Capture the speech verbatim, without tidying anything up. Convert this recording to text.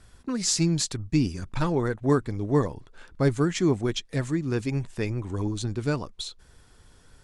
There seems to be a power at work in the world, by virtue of which every living thing grows and develops.